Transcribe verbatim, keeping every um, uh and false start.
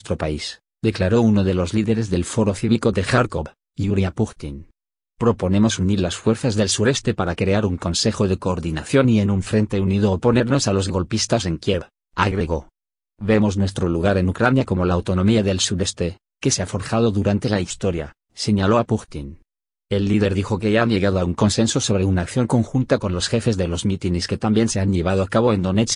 nuestro país, declaró uno de los líderes del Foro Cívico de Járkov, Yuri Apukhtin. Proponemos unir las fuerzas del sureste para crear un consejo de coordinación y en un frente unido oponernos a los golpistas en Kiev, agregó. Vemos nuestro lugar en Ucrania como la autonomía del sureste, que se ha forjado durante la historia, señaló Apukhtin. El líder dijo que ya han llegado a un consenso sobre una acción conjunta con los jefes de los mítines que también se han llevado a cabo en Donetsk